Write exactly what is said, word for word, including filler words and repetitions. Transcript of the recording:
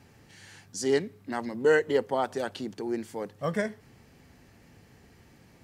Zane, I have my birthday party I keep to Winford. Okay.